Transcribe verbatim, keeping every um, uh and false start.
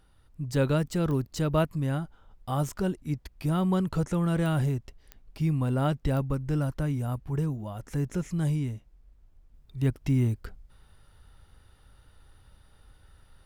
जगाच्या रोजच्या बातम्या आजकाल इतक्या मन खचवणाऱ्या आहेत की मला त्याबद्दल आता यापुढे वाचायचंच नाहीये. व्यक्ती एक